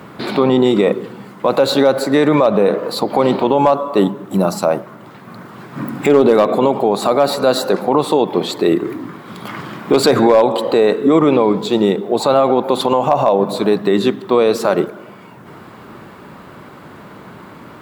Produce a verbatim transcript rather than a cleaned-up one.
人に逃げ、私が告げるまでそこにとどまっていなさい。ヘロデがこの子を探し出して殺そうとしている。ヨセフは起きて夜のうちに幼子とその母を連れてエジプトへ去り、